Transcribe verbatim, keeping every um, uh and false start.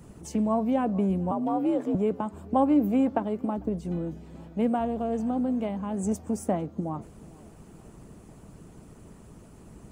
Si moi envie habiller, moi envie rire, moi envie vivre pareil que moi tout du monde. Mais malheureusement, je gagne dix pour cent avec moi.